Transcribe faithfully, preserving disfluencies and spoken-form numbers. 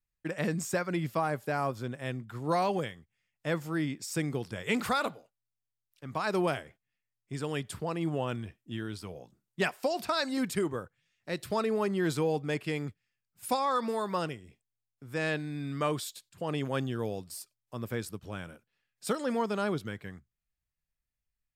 seventy-five thousand and growing every single day. Incredible. And by the way, he's only twenty-one years old. Yeah, full-time YouTuber at twenty-one years old, making far more money than most twenty-one-year-olds on the face of the planet. Certainly more than I was making.